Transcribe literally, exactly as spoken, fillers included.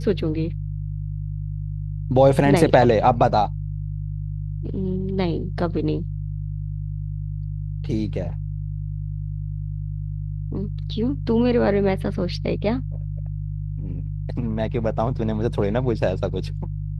सोचूंगी। Boyfriend से नहीं। पहले अब बता। नहीं, कभी नहीं। ठीक है। हम्म, क्यों, तू मेरे बारे में ऐसा सोचता है क्या? मैं क्यों बताऊं, तूने मुझे थोड़ी ना पूछा ऐसा कुछ।